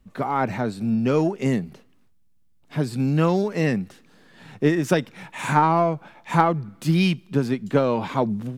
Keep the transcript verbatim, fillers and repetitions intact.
God has no end, has no end. It's like, how, how deep does it go? How